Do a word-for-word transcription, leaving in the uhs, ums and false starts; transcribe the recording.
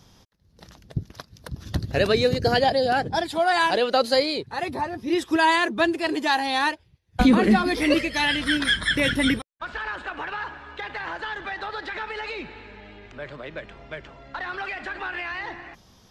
अरे भैया ये कहाँ जा रहे हो यार? अरे छोड़ो यार। अरे बताओ तो सही। अरे घर में फ्रिज खुला है यार, बंद करने जा रहे हैं यार। मर जाओगे ठंडी के कारण, इतनी तेज ठंडी। उसका भड़वा कहते हैं हजार रुपए दो दो जगह भी लगी। बैठो भाई बैठो बैठो। अरे हम लोग यहाँ जग मारने आए हैं।